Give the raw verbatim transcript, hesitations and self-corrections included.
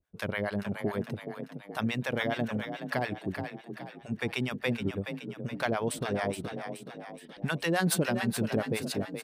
te regalan un juguete. También te regalan un cálculo, un pequeño péndulo, un calabozo de aire. No te dan solamente un trapecio,